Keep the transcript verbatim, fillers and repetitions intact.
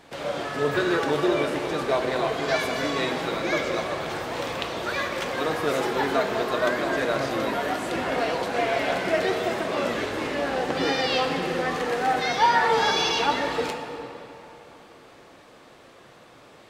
Modelo, modelo do succes Gabriela Firea să fie implementat și la față. Vă rog să răspundeți dacă veți avea plăcerea și...